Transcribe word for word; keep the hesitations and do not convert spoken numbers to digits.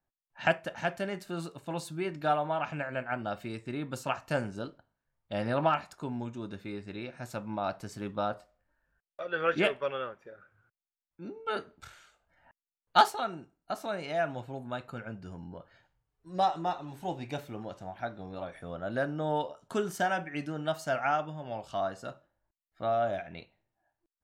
حتى حتى نيد فور سبيد قالوا ما راح نعلن عنها في ثري بس راح تنزل يعني ما راح تكون موجودة في ثري حسب ما التسريبات. أنا رجع البنانات يا أصلا أصلا إيه المفروض ما يكون عندهم ما ما المفروض يقفلوا المؤتمر حقهم ويريحونه لأنه كل سنة بعيدون نفس ألعابهم الخايسة فيعني